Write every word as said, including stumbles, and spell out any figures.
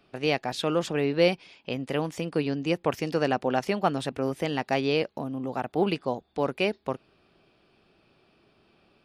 cardíaca. Solo sobrevive entre un cinco y un diez por ciento de la población cuando se produce en la calle o en un lugar público. ¿Por qué? Porque